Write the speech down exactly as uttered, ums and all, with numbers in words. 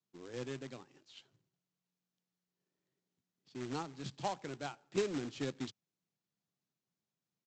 ready to glance. See, he's not just talking about penmanship. He's